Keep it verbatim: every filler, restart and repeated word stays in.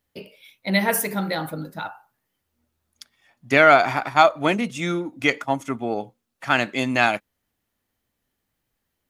And it has to come down from the top. Dara, how, when did you get comfortable kind of in that